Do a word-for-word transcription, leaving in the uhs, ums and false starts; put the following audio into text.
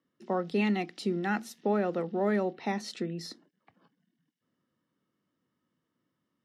Organic to not spoil the royal pastries.